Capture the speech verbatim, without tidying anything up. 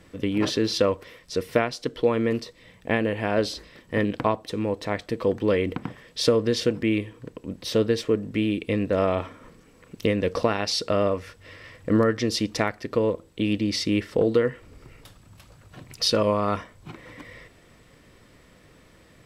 the uses. So it's a fast deployment, and it has an optimal tactical blade. So this would be so this would be in the in the class of emergency tactical E D C folder. So uh